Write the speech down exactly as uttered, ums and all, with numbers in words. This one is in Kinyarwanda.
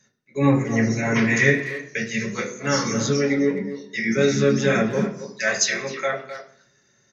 rw'Umuvunyi bwa mbere bagirwa inama z'uburyo ibibazo byabo byakemuka